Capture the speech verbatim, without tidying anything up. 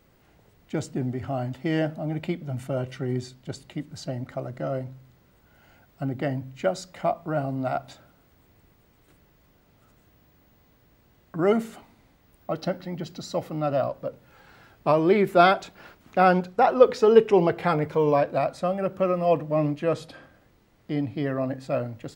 just in behind here. I'm going to keep them fir trees, just to keep the same colour going. And again, just cut round that roof. I'm attempting just to soften that out, but I'll leave that. And that looks a little mechanical like that, so I'm going to put an odd one just in here on its own, just